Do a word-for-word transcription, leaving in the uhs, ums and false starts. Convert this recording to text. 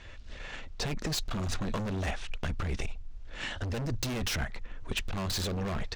Take this pathway on the left, I pray thee, and then the deer track which passes on the right.